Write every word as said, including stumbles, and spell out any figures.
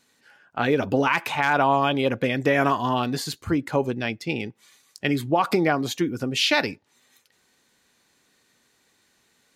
Uh, he had a black hat on. He had a bandana on. This is pre-COVID nineteen. And he's walking down the street with a machete.